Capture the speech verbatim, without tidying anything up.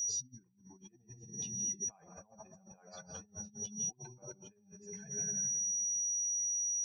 aussi de niveau génétique et par exemple des interactions génétiques autopathogènes discrètes.